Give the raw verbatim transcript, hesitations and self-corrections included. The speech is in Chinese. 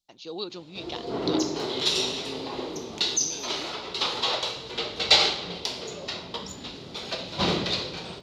感觉，我有这种预感。对。